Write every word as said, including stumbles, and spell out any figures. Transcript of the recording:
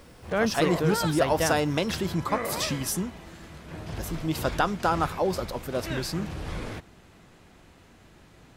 Wahrscheinlich müssen wir auf seinen menschlichen Kopf schießen. Das sieht nämlich verdammt danach aus, als ob wir das müssen.